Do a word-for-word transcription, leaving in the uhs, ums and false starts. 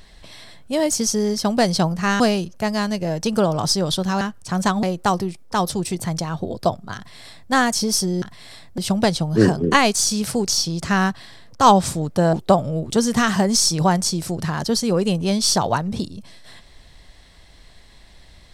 因为其实熊本熊他会刚刚那个金阁楼老师有说他常常会到处到处去参加活动嘛，那其实熊本熊很爱欺负其他道府的动物，就是他很喜欢欺负他，就是有一点点小顽皮。